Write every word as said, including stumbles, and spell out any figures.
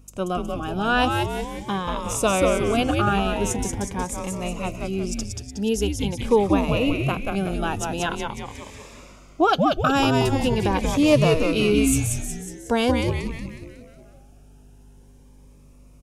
the love of my life. Uh, so when I listen to podcasts and they have used music in a cool way, that really lights me up. What I'm talking about here, though, is branding.